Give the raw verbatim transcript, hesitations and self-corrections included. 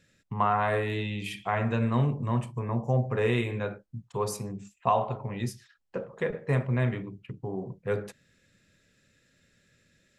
mas ainda não, não, tipo, não comprei, ainda tô assim, falta com isso. Até porque é tempo, né, amigo? Tipo, eu